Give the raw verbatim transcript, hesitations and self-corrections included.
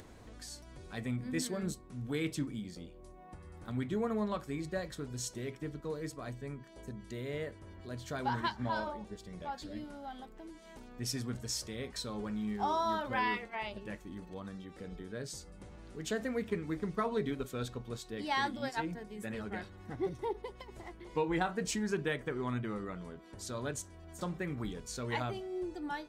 I think mm-hmm. this one's way too easy. And we do want to unlock these decks with the stake difficulties, but I think today, let's try but one of these more how, interesting decks, how do right? you unlock them? This is with the stake, so when you, oh, you play right, with right. a deck that you've won and you can do this. Which I think we can we can probably do the first couple of stakes yeah, I'll do easy, it after these then it'll get... But we have to choose a deck that we want to do a run with. So let's... something weird. So we I have... I think the, my,